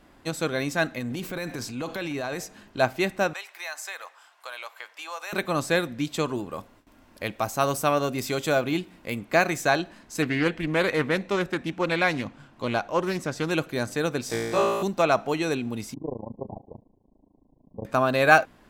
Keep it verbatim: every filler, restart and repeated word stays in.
se organizan en diferentes localidades la fiesta del criancero, con el objetivo de reconocer dicho rubro. El pasado sábado dieciocho de abril, en Carrizal, se vivió el primer evento de este tipo en el año, con la organización de los crianceros del sector junto al apoyo del municipio de Montenaco. De esta manera,